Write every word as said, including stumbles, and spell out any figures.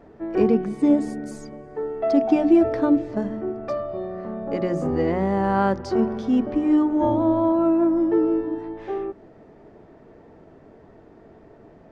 It exists to give you comfort. It is there to keep you warm.